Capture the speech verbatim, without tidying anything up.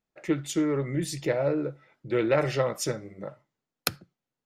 culture musicale de l'Argentine.